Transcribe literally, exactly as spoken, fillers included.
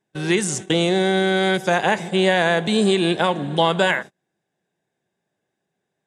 رزق فأحيا به الأرض بعد